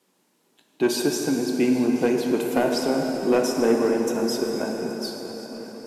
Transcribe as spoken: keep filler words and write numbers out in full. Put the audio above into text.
The system is being replaced with faster, less labor-intensive methods.